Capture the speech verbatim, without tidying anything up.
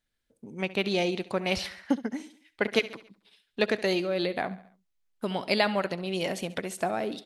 me quería ir con él, porque lo que te digo, él era como el amor de mi vida, siempre estaba ahí.